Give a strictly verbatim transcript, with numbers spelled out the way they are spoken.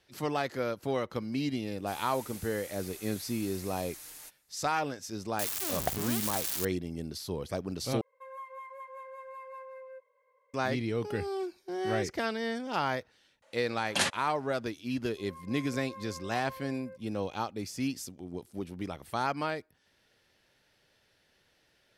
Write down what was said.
For like a for a comedian, like I would compare it as an M C is like silence is like a three mic rating in the Source. Like when the Source uh, like mediocre, mm, eh, right? It's kind of all right. And like I'd rather either if niggas ain't just laughing, you know, out their seats, which would be like a five mic.